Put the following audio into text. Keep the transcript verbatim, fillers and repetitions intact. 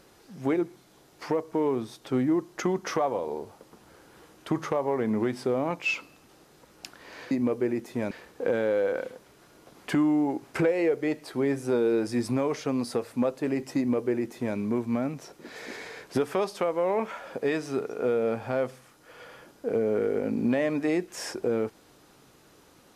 will propose to you to travel, to travel in research, mobility, and uh, to play a bit with uh, these notions of motility, mobility, and movement. The first travel is uh, have uh, named it uh,